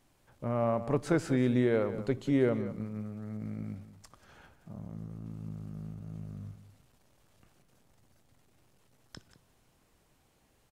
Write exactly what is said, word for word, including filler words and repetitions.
процессы или такие